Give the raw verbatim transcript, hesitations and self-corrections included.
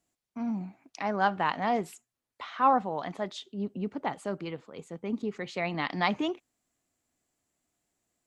Mm, I love that. And that is powerful and such you you put that so beautifully. So thank you for sharing that. And I think